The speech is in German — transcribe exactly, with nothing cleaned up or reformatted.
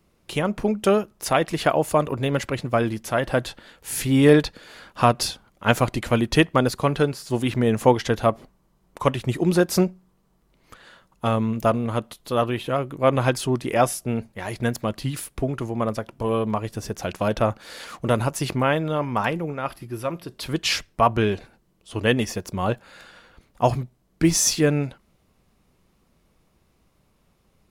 Kernpunkte, zeitlicher Aufwand und dementsprechend, weil die Zeit halt fehlt, hat einfach die Qualität meines Contents, so wie ich mir ihn vorgestellt habe, konnte ich nicht umsetzen. Ähm, dann hat dadurch, ja, waren halt so die ersten, ja, ich nenne es mal Tiefpunkte, wo man dann sagt, mache ich das jetzt halt weiter. Und dann hat sich meiner Meinung nach die gesamte Twitch-Bubble, so nenne ich es jetzt mal, auch ein bisschen